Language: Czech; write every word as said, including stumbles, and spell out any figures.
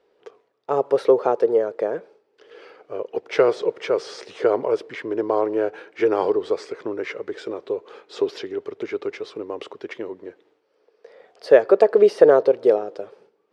A posloucháte nějaké? Občas, občas slýchám, ale spíš minimálně, že náhodou zaslechnu, než abych se na to soustředil, protože to času nemám skutečně hodně. Co jako takový senátor děláte?